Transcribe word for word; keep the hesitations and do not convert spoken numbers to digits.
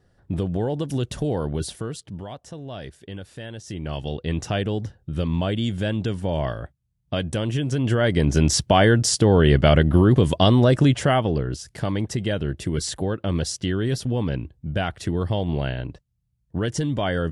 The world of Latour was first brought to life in a fantasy novel entitled The Mighty Vendavar, a Dungeons and Dragons-inspired story about a group of unlikely travelers coming together to escort a mysterious woman back to her homeland. Written by our